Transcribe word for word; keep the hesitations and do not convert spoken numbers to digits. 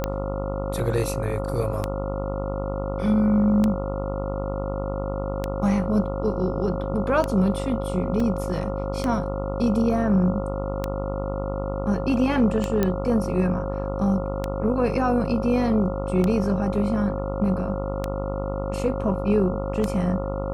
这个类型的歌吗？嗯，哎，我我我我我不知道怎么去举例子，像 E D M， 呃 ，E D M 就是电子乐嘛，呃，如果要用 E D M 举例子的话，就像那个 Shape of You 之前